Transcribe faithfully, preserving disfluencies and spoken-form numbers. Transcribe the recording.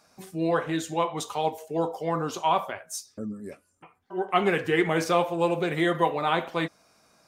for his what was called four corners offense. Yeah. I'm going to date myself a little bit here, but when I played